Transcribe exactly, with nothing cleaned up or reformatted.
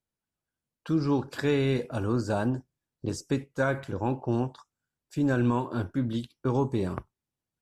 Toujours créés à Lausanne, les spectacles rencontrent finalement un public européen.